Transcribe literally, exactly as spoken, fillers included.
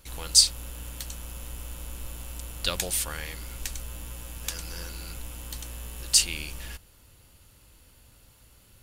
sequence, double frame, and then the T.